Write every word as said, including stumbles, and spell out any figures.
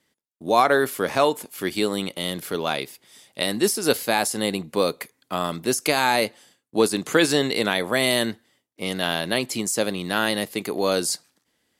Water for Health, for Healing, and for Life. And this is a fascinating book. Um, this guy was imprisoned in Iran in uh, nineteen seventy-nine, I think it was.